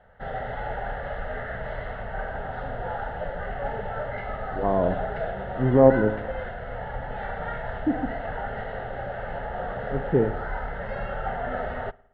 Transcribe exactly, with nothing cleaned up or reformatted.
Wow. Unglaublich. Okay.